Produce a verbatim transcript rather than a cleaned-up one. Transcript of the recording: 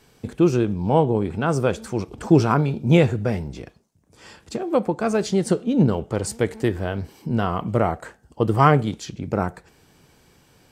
Niektórzy mogą ich nazwać tchórzami, niech będzie. Chciałem wam pokazać nieco inną perspektywę na brak odwagi, czyli brak